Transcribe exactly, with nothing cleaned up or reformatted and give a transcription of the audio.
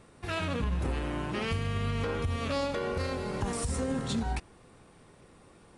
I served you